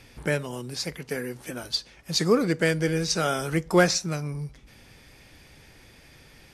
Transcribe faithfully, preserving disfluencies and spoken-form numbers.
depend on the Secretary of Finance. And siguro depende rin sa request ng